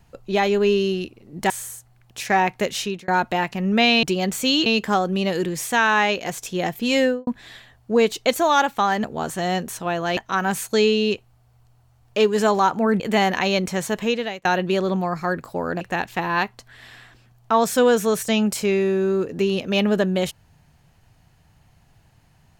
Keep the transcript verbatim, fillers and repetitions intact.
Yayoi Das track that she dropped back in May, D N C, called Mina Urusai, S T F U, which it's a lot of fun. It wasn't, so I like it. Honestly, it was a lot more than I anticipated. I thought it'd be a little more hardcore, like that fact. Also was listening to the Man with a Mission